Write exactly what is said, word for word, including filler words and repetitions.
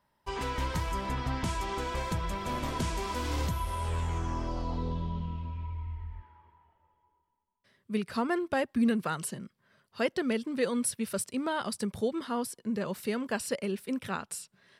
Willkommen bei Bühnenwahnsinn. Heute melden wir uns wie fast immer aus dem Probenhaus in der Orpheumgasse elf in Graz.